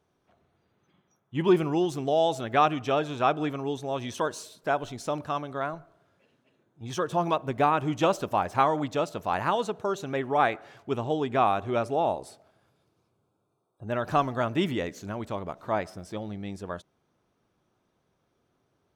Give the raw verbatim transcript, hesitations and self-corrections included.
You believe in rules and laws and a God who judges. I believe in rules and laws. You start establishing some common ground. You start talking about the God who justifies. How are we justified? How is a person made right with a holy God who has laws? And then our common ground deviates, and now we talk about Christ, and it's the only means of our